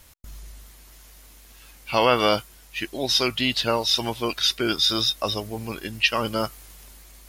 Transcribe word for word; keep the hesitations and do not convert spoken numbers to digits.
However, she also details some of her experiences as a woman in China.